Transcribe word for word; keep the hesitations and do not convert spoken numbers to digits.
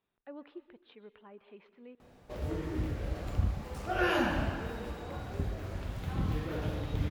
I will keep it, she replied hastily.